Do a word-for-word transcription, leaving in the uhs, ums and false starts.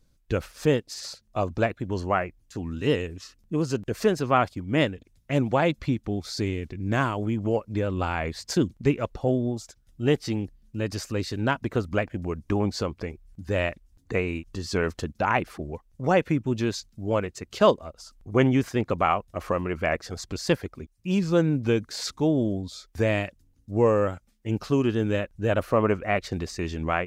defense of Black people's right to live. It was a defense of our humanity. And white people said, now we want their lives too. They opposed lynching legislation, not because Black people were doing something that they deserved to die for. White people just wanted to kill us. When you think about affirmative action specifically, even the schools that were included in that, that affirmative action decision, right?